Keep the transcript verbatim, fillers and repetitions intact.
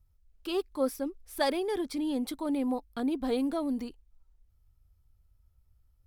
Cake కోసం సరైన రుచిని ఎంచుకోనేమో అని భయంగా ఉంది.